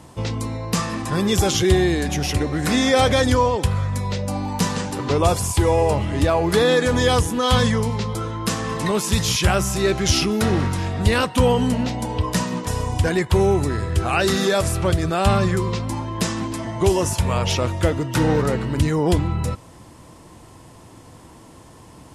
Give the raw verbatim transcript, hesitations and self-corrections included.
Не зажечь уж любви огонек. Было все, я уверен, я знаю, но сейчас я пишу не о том. Далеко вы, а я вспоминаю голос ваш, ах, как дорог мне он.